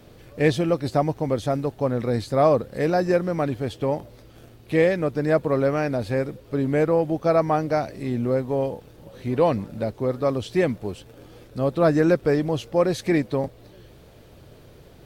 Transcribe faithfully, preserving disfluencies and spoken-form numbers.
Eso es lo que estamos conversando con el registrador. Él ayer me manifestó que no tenía problema en hacer primero Bucaramanga y luego Girón, de acuerdo a los tiempos. Nosotros ayer le pedimos por escrito